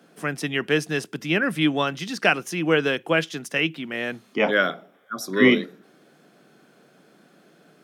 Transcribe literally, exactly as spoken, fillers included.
difference in your business, but the interview ones, you just got to see where the questions take you, man. Yeah, yeah, absolutely. Agreed.